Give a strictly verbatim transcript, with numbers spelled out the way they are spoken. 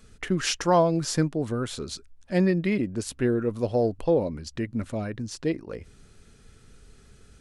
Two strong, simple verses, and indeed the spirit of the whole poem is dignified and stately.